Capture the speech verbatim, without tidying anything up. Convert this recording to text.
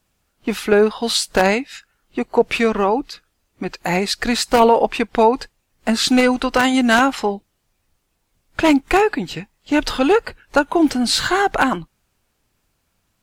je vleugels stijf, je kopje rood, met ijskristallen op je poot en sneeuw tot aan je navel. Klein kuikentje, je hebt geluk, daar komt een schaap aan.